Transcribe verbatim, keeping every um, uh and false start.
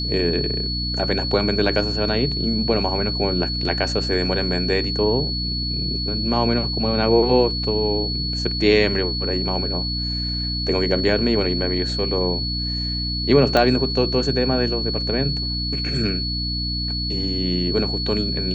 eh, apenas puedan vender la casa se van a ir. Y bueno, más o menos como la, la casa se demora en vender y todo, mm, más o menos como en agosto, septiembre, por ahí más o menos tengo que cambiarme y bueno, irme a vivir solo. Y bueno, estaba viendo justo todo ese tema de los departamentos. Y bueno, justo en, en